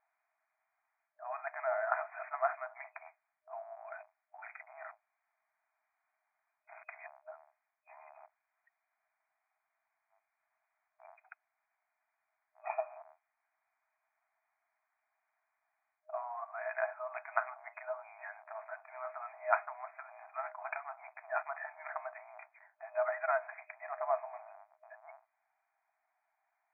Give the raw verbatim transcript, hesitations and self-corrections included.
اقول لك انا حفظت افلام احمد مكي او والكبير الكبير ده جميل. اه يعني عايز اقول لك ان احمد مكي ده من- يعني انت لو سالتني مثلا ايه احسن ممثل بالنسبه لك اقول لك احمد مكي، احمد حلمي، محمد هنيدي. ده بعيدا عن ان في كبير وطبعا هم